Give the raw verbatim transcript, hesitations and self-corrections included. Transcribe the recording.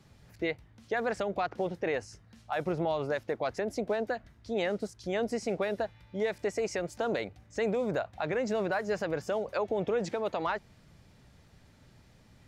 F T, que é a versão quatro ponto três. Aí para os modos da F T quatrocentos e cinquenta, quinhentos, quinhentos e cinquenta e F T seiscentos também. Sem dúvida, a grande novidade dessa versão é o controle de câmbio automático